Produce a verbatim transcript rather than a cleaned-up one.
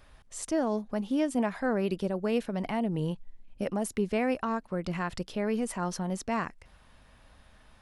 Still, when he is in a hurry to get away from an enemy, it must be very awkward to have to carry his house on his back.